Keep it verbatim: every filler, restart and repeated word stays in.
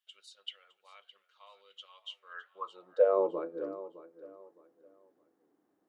Graduate Center at Wadham College, Oxford, was endowed by him.